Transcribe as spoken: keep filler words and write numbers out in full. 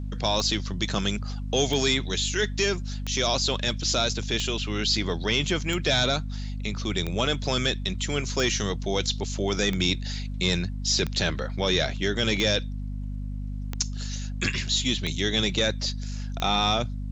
policy from becoming overly restrictive. She also emphasized officials will receive a range of new data, including one employment and two inflation reports before they meet in September. Well, yeah, you're going to get, excuse me, you're going to get uh,